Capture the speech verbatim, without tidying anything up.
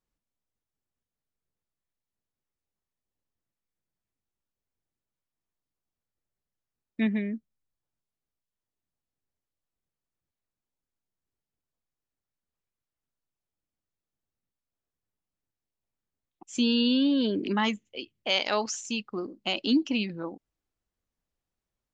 Uhum. Sim, mas é, é o ciclo, é incrível.